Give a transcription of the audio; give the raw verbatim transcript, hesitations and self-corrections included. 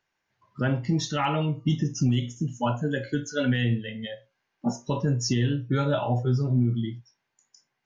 Röntgenstrahlung bietet zunächst den Vorteil der kürzeren Wellenlänge, was potenziell höhere Auflösung ermöglicht.